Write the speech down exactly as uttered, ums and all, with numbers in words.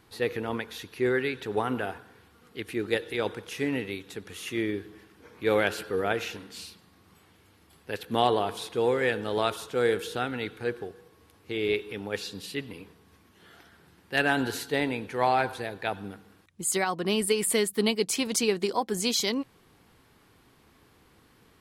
economic security to wonder if you'll get the opportunity to pursue your aspirations. That's my life story and the life story of so many people here in Western Sydney. That understanding drives our government. Mister Albanese says the negativity of the opposition